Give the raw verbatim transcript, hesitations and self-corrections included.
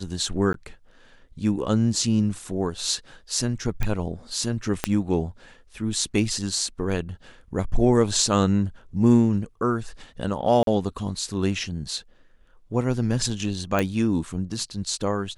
this work, you unseen force, centripetal, centrifugal, through spaces spread, rapport of sun, moon, earth, and all the constellations. What are the messages by you from distant stars